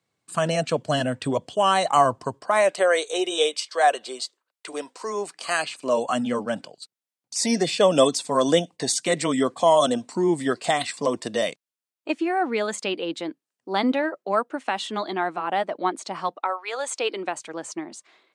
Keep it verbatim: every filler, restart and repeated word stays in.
financial planner to apply our proprietary eighty-eight strategies to improve cash flow on your rentals. See the show notes for a link to schedule your call and improve your cash flow today. If you're a real estate agent, lender, or professional in Arvada that wants to help our real estate investor listeners,